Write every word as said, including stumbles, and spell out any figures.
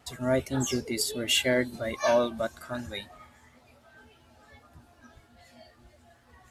The writing duties were shared by all but Conway.